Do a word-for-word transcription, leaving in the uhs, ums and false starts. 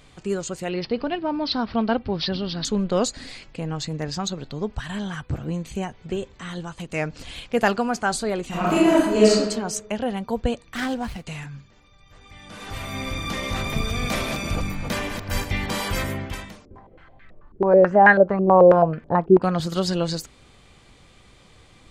Partido Socialista, y con él vamos a afrontar pues esos asuntos que nos interesan sobre todo para la provincia de Albacete. ¿Qué tal? ¿Cómo estás? Soy Alicia Martínez y escuchas Herrera en COPE Albacete. Pues ya lo tengo aquí con nosotros en los estudios